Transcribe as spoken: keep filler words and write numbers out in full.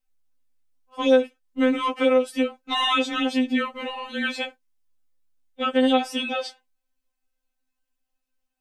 Joder, menudo perros, tío. No, eso no sí, tío, pero yo qué sé. Las pequeñas tiendas.